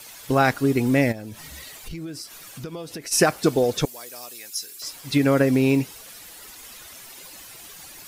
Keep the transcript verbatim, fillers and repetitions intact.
black leading man, he was the most acceptable to white audiences. Do you know what I mean?